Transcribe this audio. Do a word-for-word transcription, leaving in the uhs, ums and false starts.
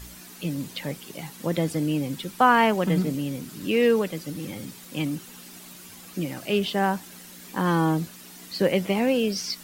in Turkey? What does it mean in Dubai? What does mm-hmm. it mean in the E U? What does it mean in, in you know, Asia? Um, so it varies